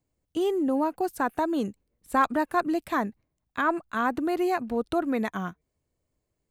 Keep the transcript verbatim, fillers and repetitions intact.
ᱤᱧ ᱱᱚᱶᱟ ᱠᱚ ᱥᱟᱛᱟᱢ ᱤᱧ ᱥᱟᱵ ᱨᱟᱠᱟᱵ ᱞᱮᱠᱷᱟᱱ ᱟᱢ ᱟᱫ ᱢᱮ ᱨᱮᱭᱟᱜ ᱵᱚᱛᱚᱨ ᱢᱮᱱᱟᱜᱼᱟ ᱾